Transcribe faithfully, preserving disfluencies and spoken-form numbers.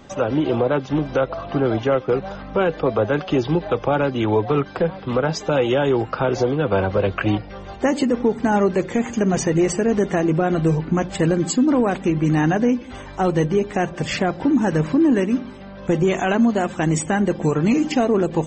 اسلامي امارت زموږ دا کښتونه ویجاړ کړل، باید په بدل کې زموږ لپاره د یوه بل کښت مرسته یا یو کار زمینه برابره کړي. دا چې د کوکنارو د کښت له مسلې سره د طالبانو د حکومت چلند څومره واقع بینانه دی او د دې کار تر شا کوم هدفونه لري، په دې اړه مو د افغانستان د کورنیو چارو له